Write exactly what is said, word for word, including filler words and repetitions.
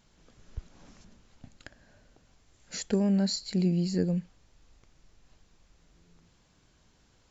что у нас с телевизором